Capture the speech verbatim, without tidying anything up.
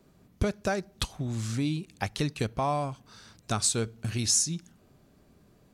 peut-être trouver à quelque part dans ce récit